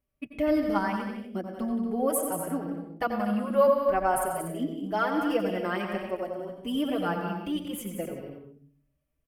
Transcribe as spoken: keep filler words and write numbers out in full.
ವಿಠ್ಠಲ್ ಭಾಯ್ ಮತ್ತು ಬೋಸ್ ಅವರು ತಮ್ಮ ಯುರೋಪ್ ಪ್ರವಾಸದಲ್ಲಿ ಗಾಂಧಿಯವರ ನಾಯಕತ್ವವನ್ನು ತೀವ್ರವಾಗಿ ಟೀಕಿಸಿದ್ದರು.